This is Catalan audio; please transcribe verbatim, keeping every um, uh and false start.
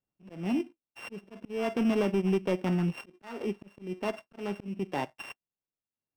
Simplement, si està creat en la Biblioteca Municipal i facilitat per les entitats.